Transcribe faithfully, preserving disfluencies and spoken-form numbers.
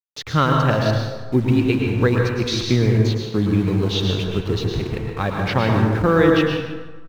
This contest would be a great experience for you, the listeners, participating. I've been trying to encourage